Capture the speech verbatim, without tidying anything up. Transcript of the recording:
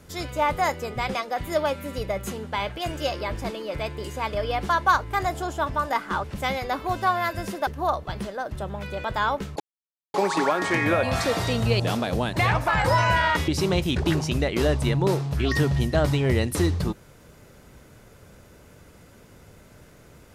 是假的，简单两个字为自己的清白辩解。杨丞琳也在底下留言爆爆，看得出双方的好，三人的互动让这次的破完全漏。周梦洁报道。恭喜完全娱乐 YouTube 订阅两百万，两百万与新媒体并行的娱乐节目 YouTube 频道订阅人次突。